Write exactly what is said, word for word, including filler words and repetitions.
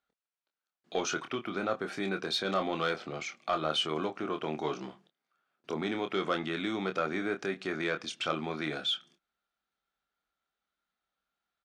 Ως εκ τούτου δεν απευθύνεται σε ένα μόνο έθνος, αλλά σε ολόκληρο τον κόσμο. Το μήνυμα του Ευαγγελίου μεταδίδεται και δια της ψαλμοδίας.